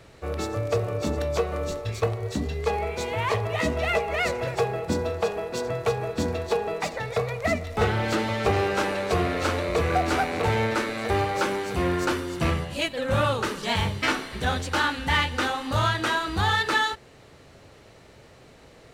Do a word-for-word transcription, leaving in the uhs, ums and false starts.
Don't you come back no more, no more, no.